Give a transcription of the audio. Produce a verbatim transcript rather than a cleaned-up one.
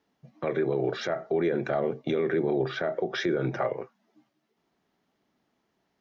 el Ribagorçà Oriental i el Ribagorçà Occidental.